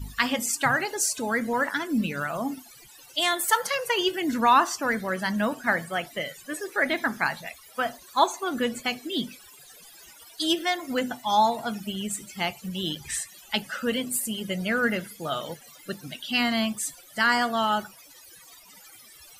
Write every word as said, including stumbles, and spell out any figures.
I had started a storyboard on Miro, and sometimes I even draw storyboards on note cards like this. This is for a different project, but also a good technique. Even with all of these techniques, I couldn't see the narrative flow with the mechanics, dialogue.